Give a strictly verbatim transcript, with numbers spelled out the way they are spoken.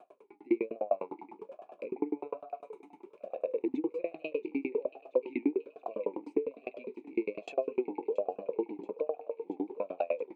っていうのは、これは女性に起きるこの女性の症状のことと僕は考える。